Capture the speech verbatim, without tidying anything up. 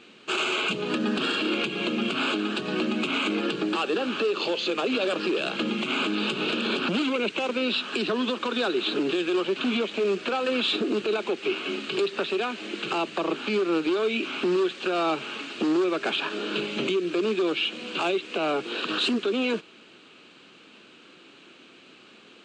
Adelante, José María García. Muy buenas tardes y saludos cordiales desde los estudios centrales de la COPE. Esta será, a partir de hoy, nuestra nueva casa. Bienvenidos a esta sintonía.